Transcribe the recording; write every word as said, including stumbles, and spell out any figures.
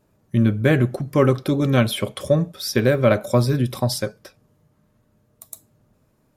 Une belle coupole octogonale sur trompe s'élève à la croisée du transept.